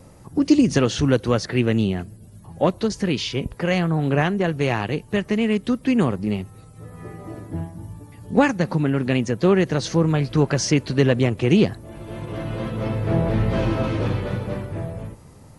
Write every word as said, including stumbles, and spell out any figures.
Utilizzalo sulla tua scrivania. Otto strisce creano un grande alveare per tenere tutto in ordine. Guarda come l'organizzatore trasforma il tuo cassetto della biancheria.